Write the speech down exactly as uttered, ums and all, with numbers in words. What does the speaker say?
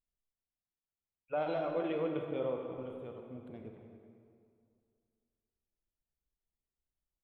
لا لا، قول لي قول لي اختيارات، قول لي اختيارات ممكن اجيبها.